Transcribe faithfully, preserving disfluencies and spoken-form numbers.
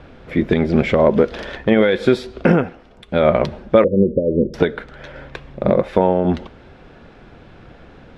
a few things in the shop. But anyway, it's just uh, about a hundred thousand thick uh, foam.